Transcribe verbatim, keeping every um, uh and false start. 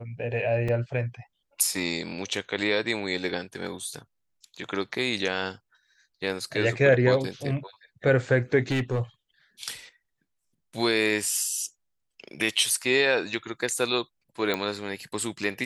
dere- ahí al frente. Sí, mucha calidad y muy elegante, me gusta. Yo creo que ahí ya, ya nos quedó Allá súper quedaría uf, potente. un perfecto equipo. Pues, de hecho, es que ah, yo creo que hasta lo podríamos hacer un equipo suplente